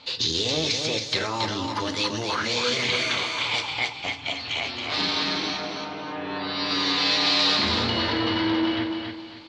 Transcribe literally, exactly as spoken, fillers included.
Y ese tronco de mujer.